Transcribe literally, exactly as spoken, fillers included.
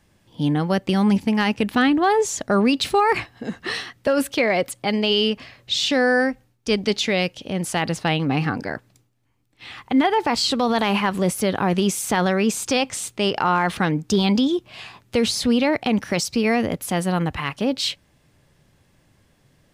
You know what the only thing I could find was, or reach for? Those carrots. And they sure did the trick in satisfying my hunger. Another vegetable that I have listed are these celery sticks. They are from Dandy. They're sweeter and crispier. It says it on the package.